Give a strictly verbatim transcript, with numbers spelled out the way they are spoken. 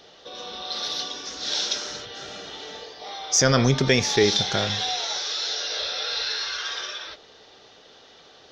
Cena muito bem feita, cara.